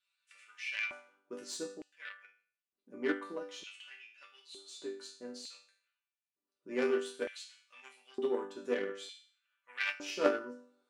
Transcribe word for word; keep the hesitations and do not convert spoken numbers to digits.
from shaft with a simple parapet, a mere collection of tiny pebbles, sticks, and silk. The others fixed a movable door to theirs, a round shutter with